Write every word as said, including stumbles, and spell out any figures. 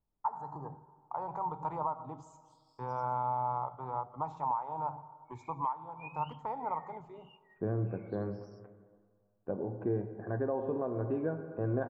حاجه زي كده. ايا كان بالطريقه بقى، بلبس، ب- ب- بمشيه معينه، باسلوب معين. انت اكيد فاهمني انا بتكلم في ايه. فهمتك فهمت. طب اوكي، احنا كده وصلنا لنتيجة ان